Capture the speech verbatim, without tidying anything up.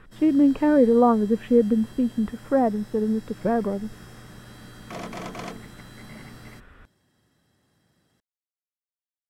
She had been carried along as if she had been speaking to Fred instead of Mister Fairbrother.